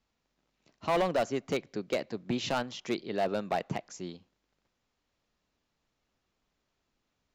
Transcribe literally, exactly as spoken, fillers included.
How long does it take to get to Bishan Street eleven by taxi?